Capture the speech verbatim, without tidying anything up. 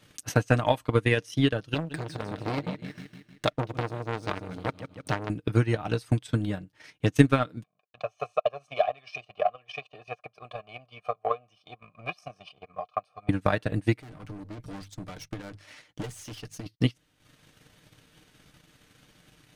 Das heißt, deine Aufgabe wäre jetzt hier da drin, kannst du das reden, dann würde ja alles funktionieren. Jetzt sind wir, das, das, das ist die eine Geschichte. Die andere Geschichte ist, jetzt gibt es Unternehmen, die wollen sich eben, müssen sich eben auch transformieren und weiterentwickeln. Automobilbranche zum Beispiel, da lässt sich jetzt nicht, nicht